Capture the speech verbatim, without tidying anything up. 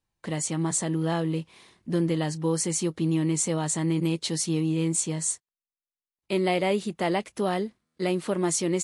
democracia más saludable, donde las voces y opiniones se basan en hechos y evidencias. En la era digital actual, la información es